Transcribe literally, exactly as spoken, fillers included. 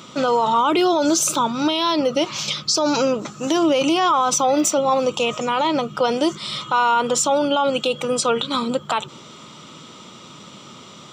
அந்த ஆடியோ வந்து செம்மையாக இருந்தது. ஸோ இது வெளியே சவுண்ட்ஸ் எல்லாம் வந்து கேட்டனால எனக்கு வந்து அந்த சவுண்ட்லாம் வந்து கேட்குதுன்னு சொல்லிட்டு நான் வந்து கட்